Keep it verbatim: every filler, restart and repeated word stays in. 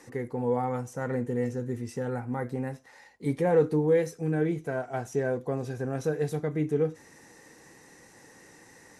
que cómo va a avanzar la inteligencia artificial, las máquinas. Y claro, tú ves una vista hacia cuando se estrenaron esa- esos capítulos